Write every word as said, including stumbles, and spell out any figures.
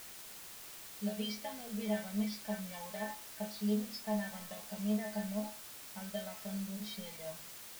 La vista no albirava més camp llaurat que els límits que anaven del camí de Canó al de la Font d'Orxella.